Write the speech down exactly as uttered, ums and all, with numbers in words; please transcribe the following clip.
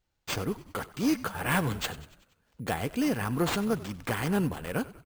स्वरूप कति खराब हुन्छन्। गायकले राम्रोसँग गीत गाएनन् भनेर